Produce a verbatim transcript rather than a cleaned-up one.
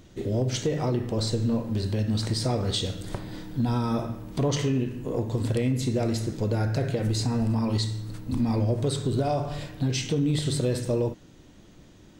Uopšte, ali posebno bezbednosti saobraćaja. Na prošloj konferenciji dali ste podatak, ja bi samo malo, malo opasku dao, znači to nisu sredstva lokalne